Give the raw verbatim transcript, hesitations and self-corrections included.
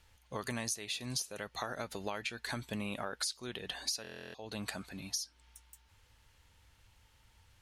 Organizations that are part of a larger company are excluded, such as holding companies.